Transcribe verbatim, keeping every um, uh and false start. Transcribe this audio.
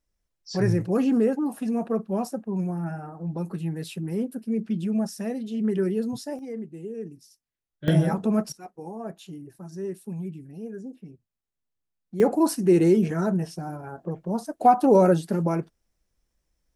Por sim. exemplo, hoje mesmo eu fiz uma proposta para uma, um banco de investimento que me pediu uma série de melhorias no C R M deles, é, Aham, automatizar bot, fazer funil de vendas, enfim. E eu considerei já nessa proposta quatro horas de trabalho